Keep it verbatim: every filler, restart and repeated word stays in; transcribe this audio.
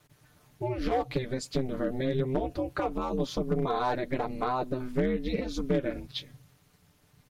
Um jockey vestindo vermelho monta um cavalo sobre uma área gramada verde exuberante.